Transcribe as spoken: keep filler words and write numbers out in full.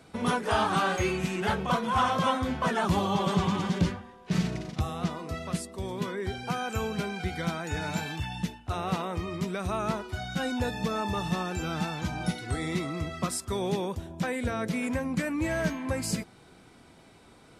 Maghahari ng panghabang panahon. Ang Pasko'y araw ng bigayan, ang lahat ay nagmamahalan. Tuwing Pasko ay lagi ng ganyan, may